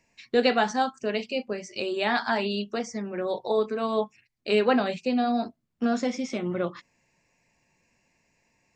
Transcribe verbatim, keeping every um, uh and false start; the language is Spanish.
Lo que pasa, doctor, es que pues ella ahí pues sembró otro, eh, bueno, es que no, no sé si sembró.